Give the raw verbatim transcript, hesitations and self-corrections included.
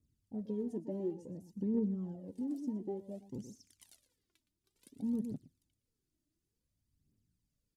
Okay, these are bags, and it's very high. I've never seen a bag like this. Look.